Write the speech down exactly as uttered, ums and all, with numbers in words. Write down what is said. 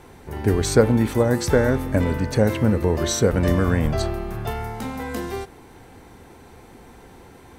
There were seventy flag staff and a detachment of over seventy Marines.